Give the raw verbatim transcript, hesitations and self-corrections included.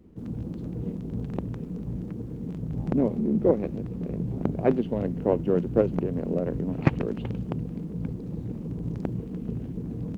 No, go ahead. I just want to call George. The president gave me a letter. He wants George to